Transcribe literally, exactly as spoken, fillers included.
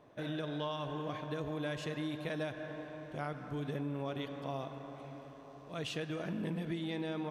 إلا الله وحده لا شريك له تعبداً ورقاً، وأشهد أن نبينا